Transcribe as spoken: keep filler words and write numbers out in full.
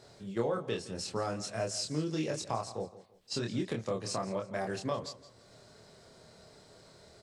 your business runs as smoothly as possible so that you can focus on what matters most.